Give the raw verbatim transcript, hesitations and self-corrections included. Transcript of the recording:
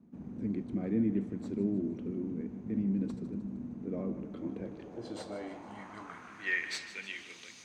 I think it's made any difference at all to any minister that, that I want to contact. This is the new building? Yes, it's the new building.